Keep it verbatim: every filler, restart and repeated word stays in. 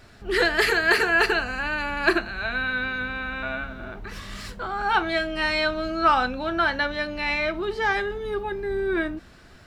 ทำยังไงอะมึงสอนกูหน่อยทำยังไงผู้ชายไม่มีคนอื่น